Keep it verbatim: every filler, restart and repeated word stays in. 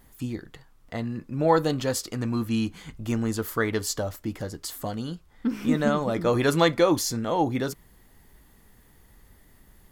feared. And more than just in the movie, Gimli's afraid of stuff because it's funny. You know, like, oh, he doesn't like ghosts, and oh, he doesn't.